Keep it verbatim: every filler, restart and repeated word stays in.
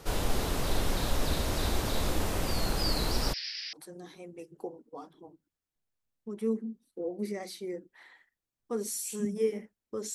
真的还没过完哦，我就活不下去了，或者失业，或者